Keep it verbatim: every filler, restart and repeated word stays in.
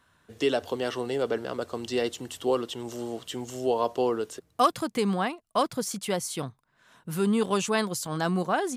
Dès la première journée, ma belle-mère m'a comme dit hey, « tu me tutoies, là, tu me vous, tu me vouvoieras pas. » Autre témoin, autre situation. Venue rejoindre son amoureuse,